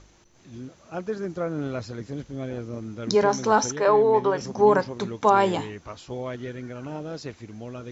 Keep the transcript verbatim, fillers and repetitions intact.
Яросlavskая область, город Тупая.